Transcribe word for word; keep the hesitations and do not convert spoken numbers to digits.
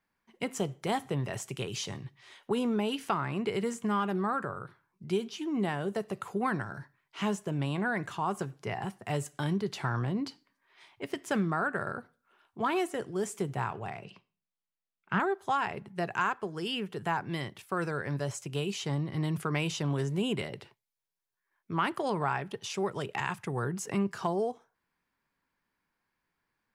It's a death investigation. We may find it is not a murder. Did you know that the coroner has the manner and cause of death as undetermined? If it's a murder, why is it listed that way? I replied that I believed that meant further investigation and information was needed. Michael arrived shortly afterwards, and Cole